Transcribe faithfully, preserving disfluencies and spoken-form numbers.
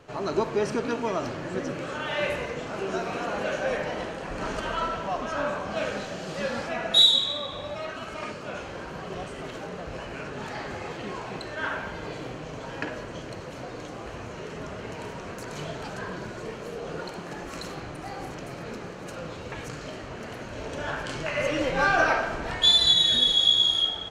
Anda көp эске өтөрүп койган.